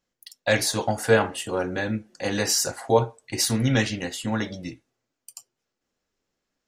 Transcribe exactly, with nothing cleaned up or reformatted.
Elle se renferme sur elle-même, elle laisse sa foi et son imagination la guider.